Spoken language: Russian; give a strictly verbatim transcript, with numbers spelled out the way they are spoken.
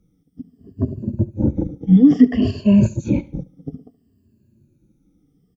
Музыка счастья.